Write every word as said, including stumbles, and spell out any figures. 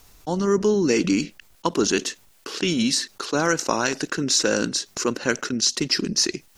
Honourable lady opposite, please clarify the concerns from her constituency.